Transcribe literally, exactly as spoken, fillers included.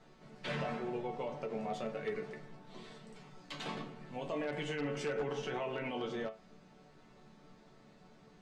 Kuuluuko kohta, kun mä sain irti? Muutamia kysymyksiä kurssihallinnollisia.